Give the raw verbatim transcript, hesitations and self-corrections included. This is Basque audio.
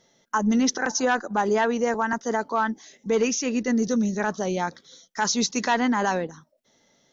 Administrazioak baliabideak banatzerakoan bereizi egiten ditu migratzaileak, kasuistikaren arabera.